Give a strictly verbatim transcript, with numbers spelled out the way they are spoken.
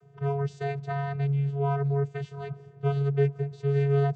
lower save time and use water more efficiently. Those are the big things. So